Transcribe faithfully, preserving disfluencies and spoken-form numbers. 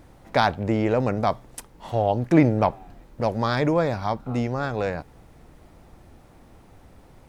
อากาศดีแล้วเหมือนแบบหอมกลิ่นแบบดอกไม้ด้วยครับดีมากเลยอ่ะ